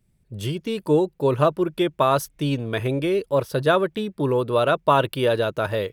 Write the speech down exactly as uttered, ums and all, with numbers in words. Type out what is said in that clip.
जीती को कोल्हापुर के पास तीन महंगे और सजावटी पुलों द्वारा पार किया जाता है।